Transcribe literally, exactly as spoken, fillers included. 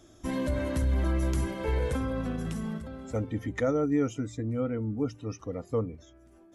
Santificad a Dios el Señor en vuestros corazones,